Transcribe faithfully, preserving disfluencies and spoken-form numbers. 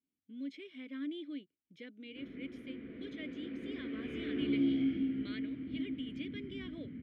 मुझे हैरानी हुई जब मेरे फ्रिज से कुछ अजीब सी आवाजें आने लगी, मानो यह डीजे बन गया हो।